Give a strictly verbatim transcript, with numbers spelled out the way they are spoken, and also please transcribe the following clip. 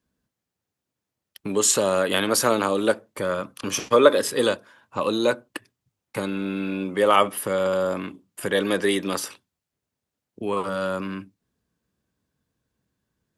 بُص يعني مثلًا هاقول لك مش هاقول لك أسئلة، هاقول لك كان بيلعب في في ريال مدريد مثلًا. وآمم